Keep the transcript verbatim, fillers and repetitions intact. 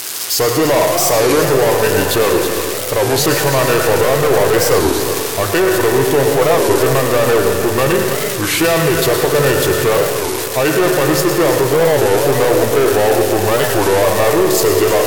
Sajjala silent warning ఇచ్చారు. క్రమశిక్షణ అనే పదాన్ని వాడేశారు. అంటే ప్రభుత్వం కూడా కఠినంగానే ఉంటుందని విషయాన్ని చెప్పకనే చెప్పారు. అయితే పరిస్థితి అంత దూరం రాకుండా ఉంటే బాగుంటుందని కూడా అన్నారు సజ్జల.